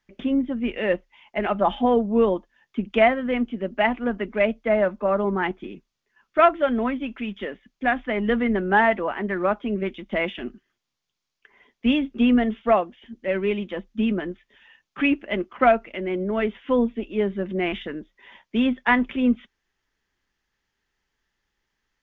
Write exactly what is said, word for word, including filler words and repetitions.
kings of the earth and of the whole world, to gather them to the battle of the great day of God Almighty. Frogs are noisy creatures, plus they live in the mud or under rotting vegetation. These demon frogs, they're really just demons, creep and croak, and their noise fills the ears of nations. These unclean